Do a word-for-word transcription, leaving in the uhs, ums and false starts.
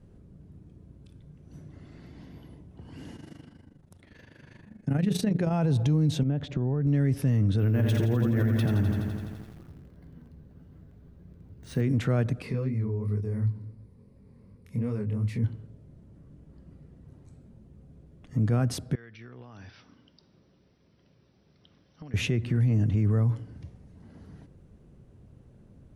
And I just think God is doing some extraordinary things at an extraordinary time. Satan tried to kill you over there. You know that, don't you? And God spared your life. I want to shake your hand, hero.